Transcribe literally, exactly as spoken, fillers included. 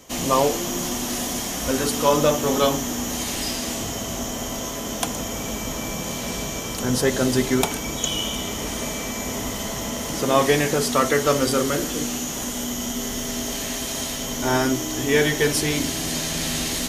Now I'll just call the program and say consecute. So now again it has started the measurement, and here you can see